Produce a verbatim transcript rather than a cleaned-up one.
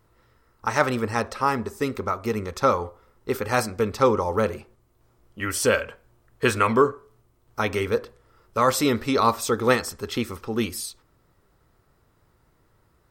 I haven't even had time to think about getting a tow, if it hasn't been towed already." "You said. His number?" I gave it. The R C M P officer glanced at the chief of police.